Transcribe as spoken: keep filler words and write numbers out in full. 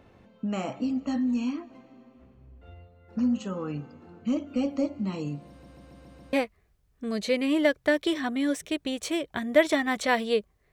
Mẹ yên tâm nhé. Nhưng rồi hết cái Tết này है, मुझे नहीं लगता कि हमें उसके पीछे अंदर जाना चाहिए।